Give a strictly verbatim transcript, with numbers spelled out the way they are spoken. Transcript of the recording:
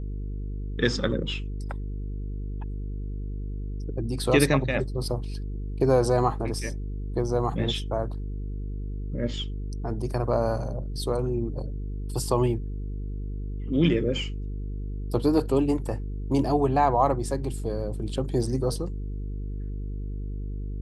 اسأل يا باشا. اديك سؤال كده كام صعب كام؟ اديك سؤال سهل. كده زي ما احنا كام لسه. كام؟ كده زي ما احنا لسه ماشي. تعادل. ماشي. اديك انا بقى سؤال في الصميم. قول يا باشا. طب تقدر تقول لي انت مين اول لاعب عربي يسجل في في الشامبيونز ليج اصلا؟